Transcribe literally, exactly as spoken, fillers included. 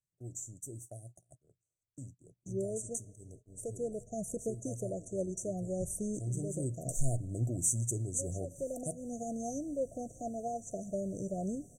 过去最发达的地点应该是今天的乌克兰。我相信在看蒙古西征的时候，他